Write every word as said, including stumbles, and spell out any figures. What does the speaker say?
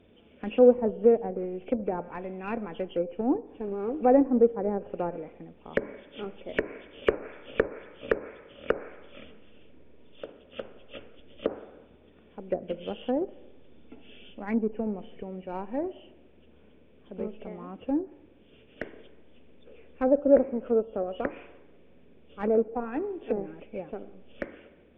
هنشوح الكبده على النار مع زيت زيتون. تمام. وبعدين هنضيف عليها الخضار اللي احنا نبغاه. اوكي. هبدأ بالبصل وعندي ثوم مفروم جاهز. هضيف طماطم. هذا كله رح ناخذه سوا صح؟ على البان في النار. تمام.